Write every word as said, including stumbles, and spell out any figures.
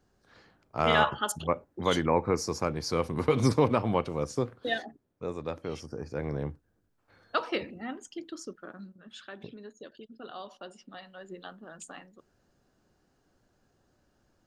Äh, Ja, hast du. weil, weil die Locals das halt nicht surfen würden, so nach dem Motto, weißt du? Ja. Also dafür ist es echt angenehm. Okay, ja, das klingt doch super. Dann schreibe ich mir das hier auf jeden Fall auf, falls ich mal in Neuseeland äh, sein soll.